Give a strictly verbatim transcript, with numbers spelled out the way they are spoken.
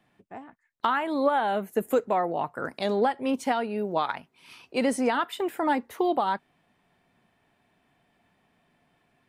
back. I love the footbar walker, and let me tell you why. It is the option for my toolbox